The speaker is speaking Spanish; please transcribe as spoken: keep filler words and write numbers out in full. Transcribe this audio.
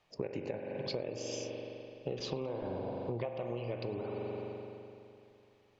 su gatita. O sea, es, es una gata muy gatuna.